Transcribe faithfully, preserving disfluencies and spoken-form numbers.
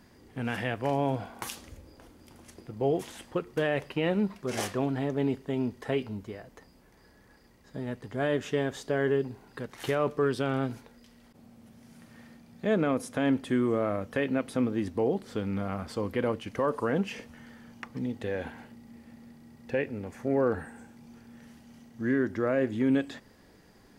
And I have all the bolts put back in, but I don't have anything tightened yet. So I got the drive shaft started, got the calipers on. And now it's time to uh, tighten up some of these bolts, and uh, so get out your torque wrench. We need to tighten the four rear drive unit